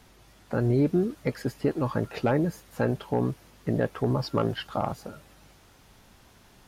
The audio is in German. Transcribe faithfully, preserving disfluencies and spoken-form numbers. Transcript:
Daneben existiert noch ein kleines Zentrum in der Thomas-Mann-Straße.